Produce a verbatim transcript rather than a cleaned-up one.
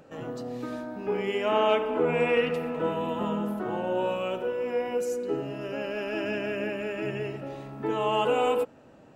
We are grateful for this day. God of